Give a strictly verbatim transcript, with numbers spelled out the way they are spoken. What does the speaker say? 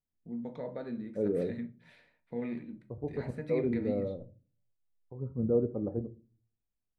والبقاء بقى للي يكسب، ايوه ايوه. فاهم. فهو ال- ففكك من حاسس ان دوري تيم جميل. ال- فكك من دوري فلاحين.